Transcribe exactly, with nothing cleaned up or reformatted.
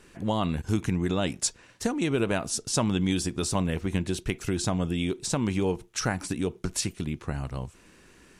one who can relate. Tell me a bit about some of the music that's on there, if we can just pick through some of the some of your tracks that you're particularly proud of.